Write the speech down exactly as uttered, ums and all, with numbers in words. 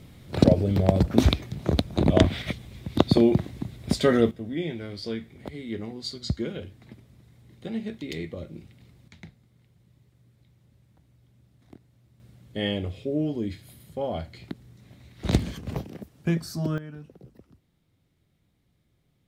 probably mod. Uh, so I started up the Wii and I was like, hey, you know, this looks good. Then I hit the A button. And holy fuck. Pixelated.